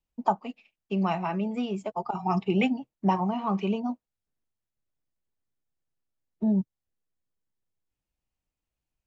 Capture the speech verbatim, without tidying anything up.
tộc ấy, thì ngoài Hòa Minzy thì sẽ có cả Hoàng Thùy Linh ấy. Bà có nghe Hoàng Thùy Linh không? Ừ.